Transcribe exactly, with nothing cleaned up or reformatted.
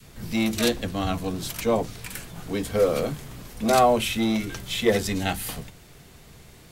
Did a marvelous job with her. Now she she has enough.